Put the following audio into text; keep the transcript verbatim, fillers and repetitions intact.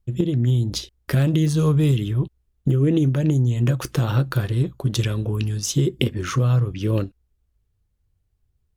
ebiri mingi kandi eizooba eryo nyowe nimba ninyenda kutaaha kare kugira ngu nyozye ebijwaro byona.